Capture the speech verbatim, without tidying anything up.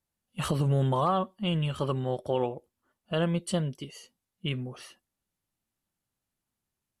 Ixdem umɣar ayen yexdem uqrur, armi d tameddit, yemmut.